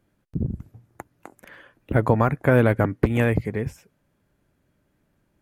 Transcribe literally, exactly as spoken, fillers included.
La comarca de la Campiña de Jerez.